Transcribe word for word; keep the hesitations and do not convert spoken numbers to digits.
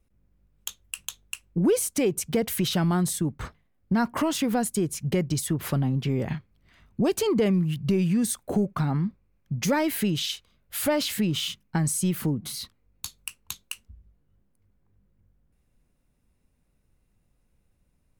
Which state get fisherman soup? Na Cross River State get the soup for Nigeria. Wetin dem dey use cook am? Dry fish, fresh fish and seafoods.